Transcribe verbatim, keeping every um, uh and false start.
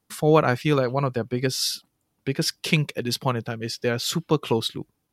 Forward, I feel like one of their biggest biggest kink at this point in time is they are super closed loop.